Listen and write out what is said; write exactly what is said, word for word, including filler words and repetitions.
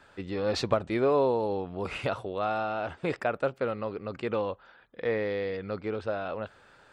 Yo ese partido voy a jugar mis cartas, pero no, no quiero, eh, no quiero esa, una